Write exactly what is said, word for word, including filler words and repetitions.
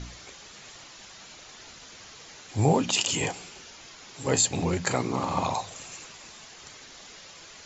мультики восьмой канал